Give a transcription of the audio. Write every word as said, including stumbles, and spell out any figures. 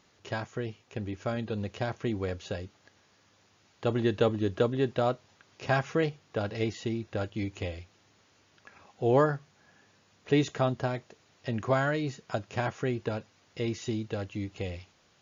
CAFRE can be found on the CAFRE website, w w w dot cafre dot a c dot u k, or please contact inquiries at cafre dot a c dot u k.